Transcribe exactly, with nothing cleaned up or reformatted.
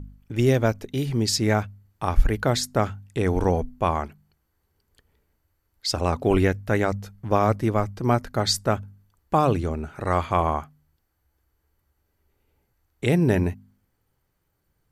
vievät ihmisiä Afrikasta Eurooppaan. Salakuljettajat vaativat matkasta paljon rahaa. Ennen